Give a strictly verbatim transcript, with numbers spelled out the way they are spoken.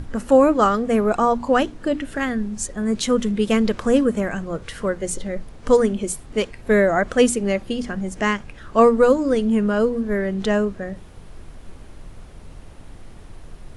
Before long they were all quite good friends, and the children began to play with their unlooked-for visitor, pulling his thick fur, or placing their feet on his back, or rolling him over and over.